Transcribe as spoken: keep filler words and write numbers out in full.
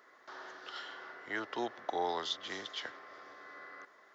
ютуб голос дети